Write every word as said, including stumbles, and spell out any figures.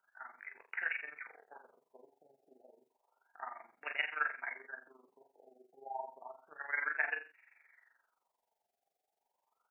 um, to a person, to an organization, to a um, whatever. It might even be just a wall Johnson or whatever that is.